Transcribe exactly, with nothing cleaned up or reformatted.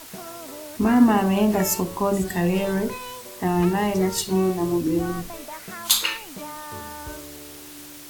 Mama ameenda sokoni Kalewe na wanaye Nachimu na Mugeni.